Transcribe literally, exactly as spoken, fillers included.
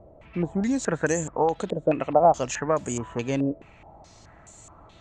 Mas'uuliyiin sarsare oo ka tirsan dhaqdhaqaaqa Al-Shabaab ayaa sheegay in